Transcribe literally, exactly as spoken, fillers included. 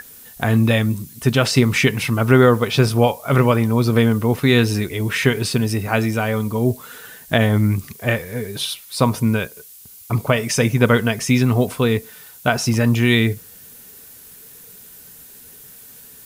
And um, to just see him shooting from everywhere, which is what everybody knows of Eamon Brophy, is he'll shoot as soon as he has his eye on goal. Um, it's something that I'm quite excited about next season. Hopefully that's his injury